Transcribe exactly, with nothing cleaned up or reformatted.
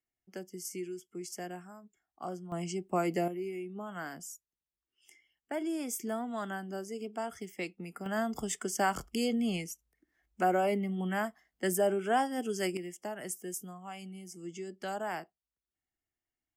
مدت سی روز پشت سر هم آزمایش پایداری و ایمان است. ولی اسلام آن اندازه که برخی فکر می‌کنند خشک و سختگیر نیست. برای نمونه در ضرورت روزه گرفتن استثناهایی نیز وجود دارد.